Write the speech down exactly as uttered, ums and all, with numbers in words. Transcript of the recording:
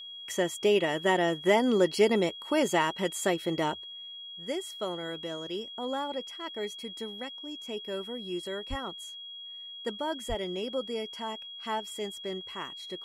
access data that a then-legitimate quiz app had siphoned up. This vulnerability allowed attackers to directly take over user accounts. The bugs that enabled the attack have since been patched